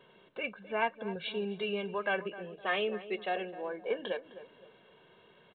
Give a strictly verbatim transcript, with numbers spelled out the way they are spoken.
the exact machinery and what are the enzymes which are involved in REM.